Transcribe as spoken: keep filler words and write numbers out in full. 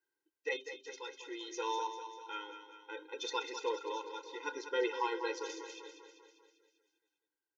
dated just like trees are, um, and, and just like historical artifacts. You have this very high resolution.